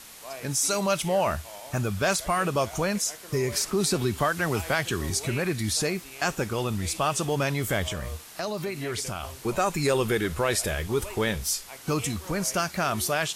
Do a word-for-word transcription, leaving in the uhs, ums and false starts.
and so much more. And the best part about Quince, they exclusively partner with factories committed to safe, ethical, and responsible manufacturing. Elevate your style without the elevated price tag with Quince. Go to quince.com slash